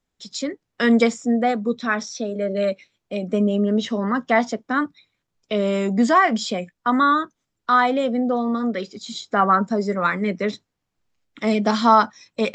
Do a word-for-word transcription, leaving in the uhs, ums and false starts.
için öncesinde bu tarz şeyleri e, deneyimlemiş olmak gerçekten e, güzel bir şey. Ama aile evinde olmanın da işte çeşitli avantajları var. Nedir? E, daha e,